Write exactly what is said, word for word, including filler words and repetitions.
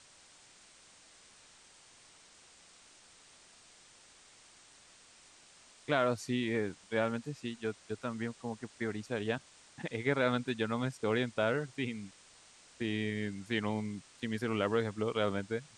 Claro, sí, eh, realmente sí, yo, yo también como que priorizaría. Es que realmente yo no me sé orientar sin, sin, sin un, sin mi celular, por ejemplo, realmente.